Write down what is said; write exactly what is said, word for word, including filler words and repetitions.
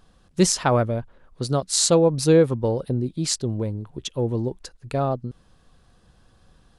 This, however, was not so observable in the eastern wing, which overlooked the garden.